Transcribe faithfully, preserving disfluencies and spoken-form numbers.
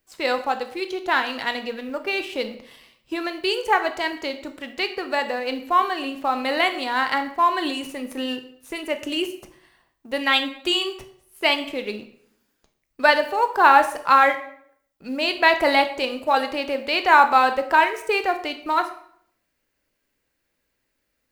sphere for the future time and a given location. Human beings have attempted to predict the weather informally for millennia and formally since, since at least the nineteenth century. Weather forecasts are made by collecting qualitative data about the current state of the atmosphere